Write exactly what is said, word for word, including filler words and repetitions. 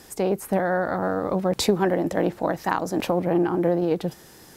States, there are over two hundred thirty-four thousand children under the age of